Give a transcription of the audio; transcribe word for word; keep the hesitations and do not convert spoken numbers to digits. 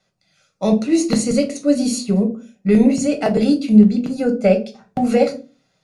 En plus de ses expositions, le musée abrite une bibliothèque ouverte